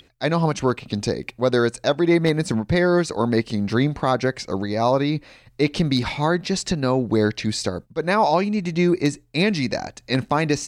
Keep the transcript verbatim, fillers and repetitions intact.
I know how much work it can take. Whether it's everyday maintenance and repairs or making dream projects a reality, it can be hard just to know where to start. But now all you need to do is Angie that and find a